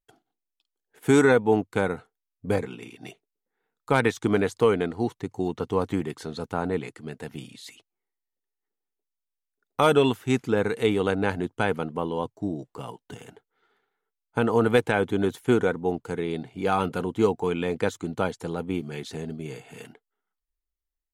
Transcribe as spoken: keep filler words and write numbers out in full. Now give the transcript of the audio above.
Führerbunker, Berliini. kahdeskymmenestoinen huhtikuuta tuhatyhdeksänsataaneljäkymmentäviisi. Adolf Hitler ei ole nähnyt päivänvaloa kuukauteen. Hän on vetäytynyt Führerbunkeriin ja antanut joukoilleen käskyn taistella viimeiseen mieheen.